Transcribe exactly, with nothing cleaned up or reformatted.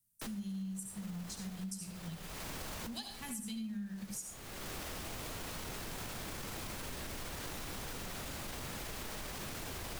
please kind of chime into, like, what has been your experience?